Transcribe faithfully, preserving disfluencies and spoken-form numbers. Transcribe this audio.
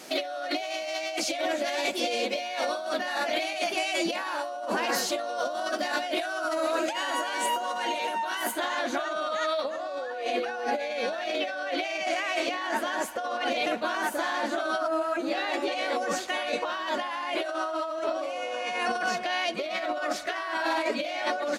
Люлечим же тебе удобрение, я угощу, удобрю, я за столик посажу. Ой, люли, ой, люли, я за столик посажу, я девушкой подарю. Девушка, девушка, девушка.